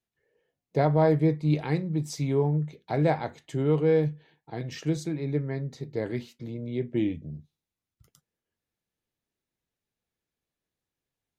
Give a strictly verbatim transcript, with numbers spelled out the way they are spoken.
Dabei wird die Einbeziehung aller Akteure ein Schlüsselelement der Richtlinie bilden.